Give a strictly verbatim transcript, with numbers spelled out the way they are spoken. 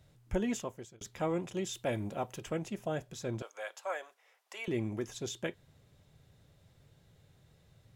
Police officers currently spend up to twenty-five percent of their time dealing with suspected